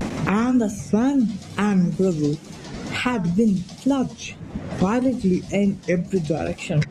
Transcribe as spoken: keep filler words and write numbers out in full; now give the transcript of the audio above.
and the son and brother had been plunged violently in every direction.